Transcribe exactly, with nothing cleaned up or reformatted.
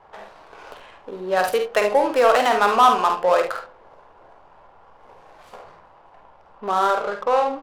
Ja sitten kumpi on enemmän mamman poika? Marko